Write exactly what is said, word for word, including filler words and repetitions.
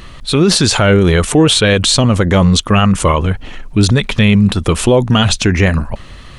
So this is how the aforesaid son of a gun's grandfather was nicknamed the Flogmaster General.